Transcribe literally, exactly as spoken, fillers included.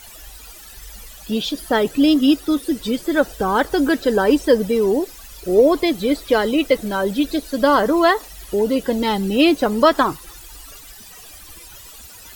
किश साइकलें गी तुस जिस रफ्तार तगर चलाई सकदे ओ, ओह् ते जिस चाल्ली टैक्नालोजी च सुधार होआ ऐ, ओह्दे कन्नै में चंभत आं।